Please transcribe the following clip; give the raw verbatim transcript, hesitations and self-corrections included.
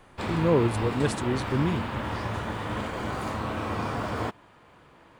Who knows what yesterday's beneath?